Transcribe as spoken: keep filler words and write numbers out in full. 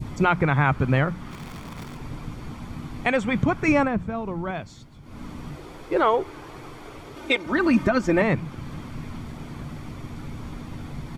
It's not going to happen there. And as we put the N F L to rest, you know, it really doesn't end.